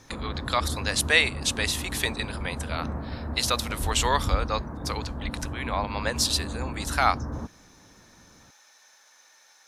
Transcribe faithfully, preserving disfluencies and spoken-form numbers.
de kracht van de S P specifiek vindt in de gemeenteraad, is dat we ervoor zorgen dat er op de publieke tribune allemaal mensen zitten om wie het gaat.